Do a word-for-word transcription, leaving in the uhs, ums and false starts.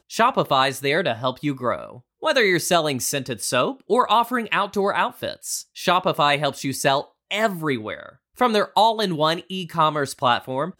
Shopify's there to help you grow. Whether you're selling scented soap or offering outdoor outfits, Shopify helps you sell everywhere. From their all-in-one e-commerce platform